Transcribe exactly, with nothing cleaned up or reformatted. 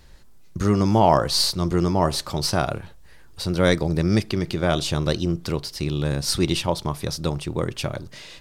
Bruno Mars, någon Bruno Mars-konsert. Och sen drar jag igång det mycket, mycket välkända introt till Swedish House Mafias Don't You Worry Child.